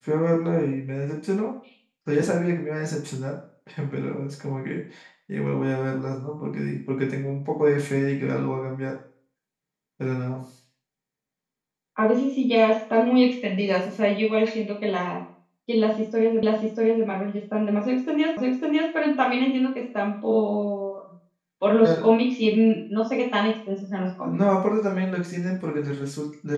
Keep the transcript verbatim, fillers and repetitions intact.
Fui a verla y me decepcionó. Pues ya sabía que me iba a decepcionar, pero es como que igual voy a verlas, ¿no? Porque, di- porque tengo un poco de fe de que algo va a cambiar, pero no. A veces sí ya están muy extendidas, o sea, yo igual siento que la que las historias de las historias de Marvel ya están demasiado extendidas, extendidas, pero también entiendo que están por por los Claro, cómics y mm, no sé qué tan extensos sean los cómics. no, aparte también lo extienden porque les resulta,